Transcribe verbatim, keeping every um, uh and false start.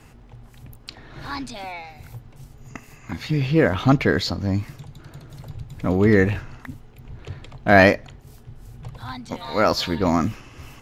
Hunter. If you hear a hunter or something, kind of weird. All right. Hunter. Where else are we going?